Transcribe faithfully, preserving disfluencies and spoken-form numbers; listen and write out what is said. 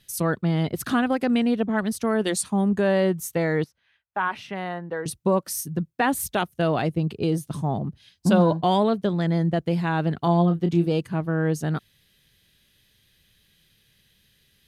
assortment. It's kind of like a mini department store. There's home goods, there's fashion, there's books. The best stuff, though, I think, is the home. So mm-hmm. all of the linen that they have and all of the duvet covers and